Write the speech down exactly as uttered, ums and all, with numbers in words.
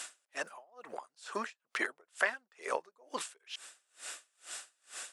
and all at once who should appear but Fantail the goldfish.